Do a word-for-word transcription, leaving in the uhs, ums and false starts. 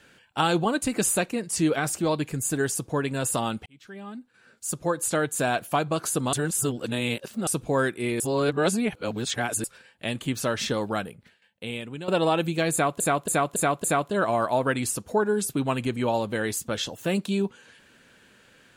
I want to take a second to ask you all to consider supporting us on Patreon. Support starts at five bucks a month. Support is and keeps our show running. And we know that a lot of you guys out there, out there, out there, out there, out there are already supporters. We want to give you all a very special thank you.